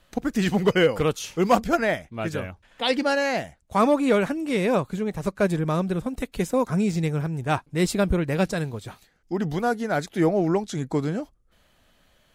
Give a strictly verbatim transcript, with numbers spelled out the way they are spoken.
퍼펙트 뒤집은 거예요. 그렇지. 얼마나 편해. 맞아요. 그죠? 깔기만 해. 과목이 열한 개예요. 그중에 다섯 가지를 마음대로 선택해서 강의 진행을 합니다. 네 시간표를 내가 짜는 거죠. 우리 문학인 아직도 영어 울렁증 있거든요?